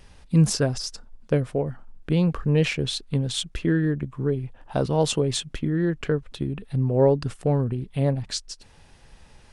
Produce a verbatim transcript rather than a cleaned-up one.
Incest, therefore, being pernicious in a superior degree, has also a superior turpitude and moral deformity annexed.